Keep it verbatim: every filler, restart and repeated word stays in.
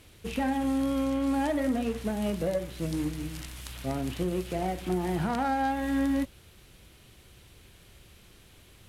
Mother, make my bird sing, from sick at my heart.